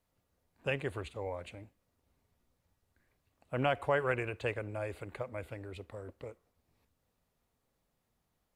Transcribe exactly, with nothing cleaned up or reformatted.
Thank you for still watching. I'm not quite ready to take a knife and cut my fingers apart, but